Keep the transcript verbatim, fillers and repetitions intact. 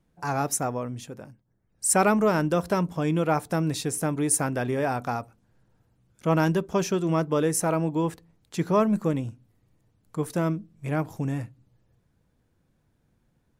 عقب سوار می شدن. سرم رو انداختم پایین و رفتم نشستم روی صندلی‌های عقب. راننده پا شد اومد بالای سرم و گفت چی کار میکنی؟ گفتم میرم خونه.